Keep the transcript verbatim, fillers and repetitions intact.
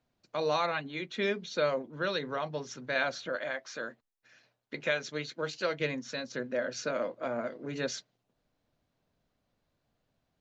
a lot on YouTube, so really Rumble's the best, or Xer, because we, we're still getting censored there. So uh, we just